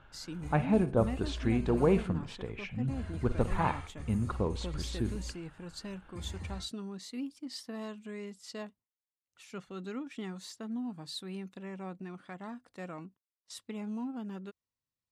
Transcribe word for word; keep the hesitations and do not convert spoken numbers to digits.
I headed up the street away from the station, with the pack in close pursuit. Що подружня установа своїм природним характером спрямована до